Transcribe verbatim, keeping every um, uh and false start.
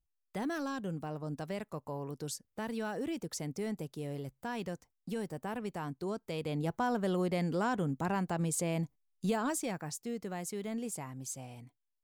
Tämä laadunvalvontaverkkokoulutus tarjoaa yrityksen työntekijöille taidot, joita tarvitaan tuotteiden ja palveluiden laadun parantamiseen ja asiakastyytyväisyyden lisäämiseen.